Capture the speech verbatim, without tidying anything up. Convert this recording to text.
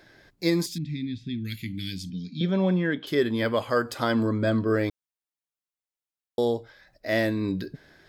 instantaneously recognizable. Even when you're a kid and you have a hard time remembering and